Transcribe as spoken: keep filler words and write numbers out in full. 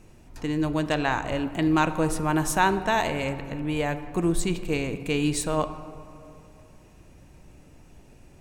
teniendo en cuenta la, el, el marco de Semana Santa, el, el Vía Crucis que, que hizo